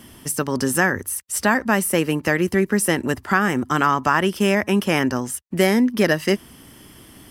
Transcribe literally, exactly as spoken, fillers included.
Desserts. Start by saving thirty-three percent with Prime on all body care and candles. Then get a fifty